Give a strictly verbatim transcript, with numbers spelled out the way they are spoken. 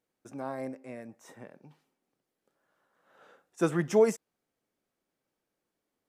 nine and ten. It says, rejoice